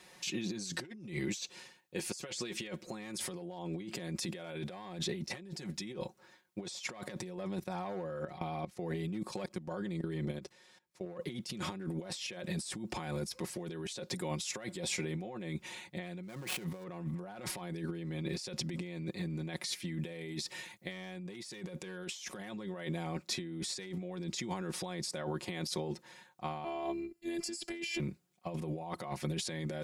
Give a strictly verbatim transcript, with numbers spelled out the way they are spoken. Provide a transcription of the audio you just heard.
is, is good news, if especially if you have plans for the long weekend to get out of Dodge. A tentative deal was struck at the eleventh hour uh, for a new collective bargaining agreement for eighteen hundred WestJet and Swoop pilots before they were set to go on strike yesterday morning. And a membership vote on ratifying the agreement is set to begin in the next few days. And they say that they're scrambling right now to save more than two hundred flights that were canceled um, in anticipation of the walk-off. And they're saying that